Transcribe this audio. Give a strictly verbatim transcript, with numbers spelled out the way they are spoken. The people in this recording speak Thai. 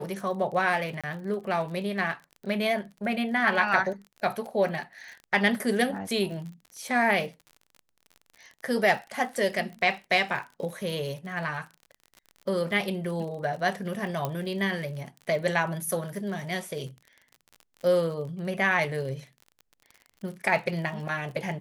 ที่เขาบอกว่าอะไรนะ ลูกเราไม่ได้นะ ไม่ได้ ไม่ได้น่ารักกับทุก า กับทุกคนอะ อันนั้นคือเรื่ใอชง่ จริง ใช่ คือแบบถ้าเจอกันแป๊บ ๆ อะ โอเค น่ารัก เออ น่าเอ็นดู แบบว่าทะนุถนอมนู่นนี่นั่น อะไรเงี้ย แต่เวลามันโซนขึ้นมาเนี่ยสิ เออ ไม่ได้เลย นุชกลายเป็นนางมารไปทัน